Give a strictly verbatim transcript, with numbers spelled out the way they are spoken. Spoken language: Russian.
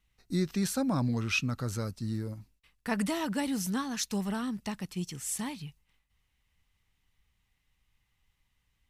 и ты сама можешь наказать ее». Когда Агарь узнала, что Авраам так ответил Саре,